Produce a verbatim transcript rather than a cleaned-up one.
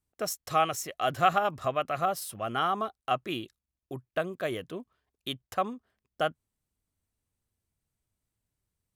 रिक्तस्थानस्य अधः भवतः स्वनाम अपि उट्टङ्कयतु, इत्थं तत्